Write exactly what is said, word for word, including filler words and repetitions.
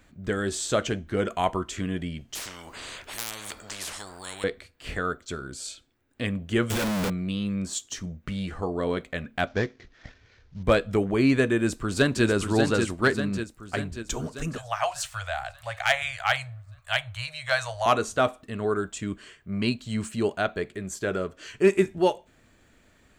there is such a good opportunity to have these heroic characters and give them the means to be heroic and epic. But the way that it is presented it's as presented, rules as written, presented, presented, I don't presented. think allows for that. Like, I, I, I gave you guys a lot of stuff in order to make you feel epic instead of it. it well,